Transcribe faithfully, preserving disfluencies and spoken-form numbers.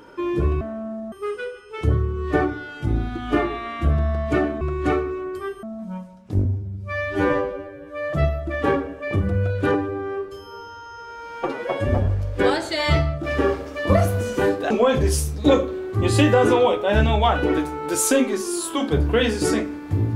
This, look, you see it doesn't work. I don't know why. The, the thing is stupid, crazy thing.